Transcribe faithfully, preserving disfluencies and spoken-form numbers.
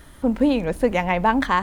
คุณผู้หญิงรู้สึกยังไงบ้างคะ